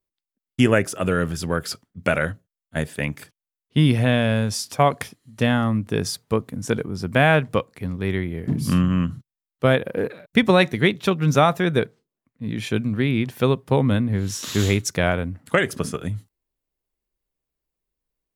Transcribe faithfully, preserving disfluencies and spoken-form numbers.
he likes other of his works better, I think. He has talked down this book and said it was a bad book in later years. Mm-hmm. But uh, people like the great children's author that you shouldn't read, Philip Pullman, who's who hates God and quite explicitly.